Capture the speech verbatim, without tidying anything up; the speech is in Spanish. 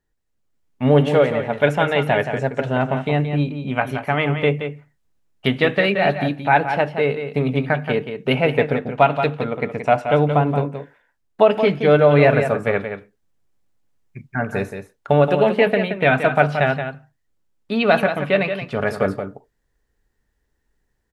mucho en esa persona y sabes que esa persona confía en ti y básicamente que yo te diga a ti, párchate, significa que dejes de preocuparte por lo que te estás preocupando porque yo lo voy a resolver. Entonces, como tú confías en mí, te vas a parchar y vas a confiar en que yo resuelvo.